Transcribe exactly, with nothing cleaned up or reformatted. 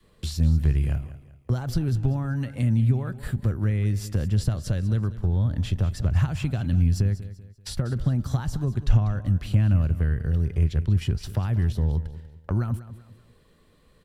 Zoom video. Lapsley was born in York, but raised uh, just outside Liverpool, and she talks about how she got into music, started playing classical guitar and piano at a very early age. I believe she was five years old. Around